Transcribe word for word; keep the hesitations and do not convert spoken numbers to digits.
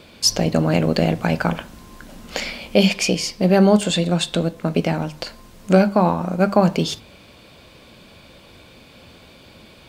aastaid oma eluteel paigal. Ehk siis me peame otsuseid vastu võtma pidevalt. Väga, väga tihti.